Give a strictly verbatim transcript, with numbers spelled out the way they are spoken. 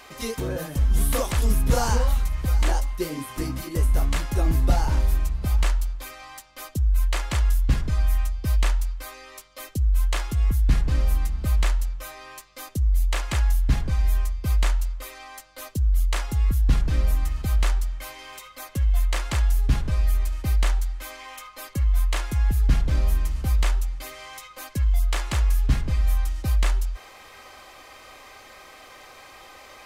Sors ton star, la dance baby, laisse ta putain de barre.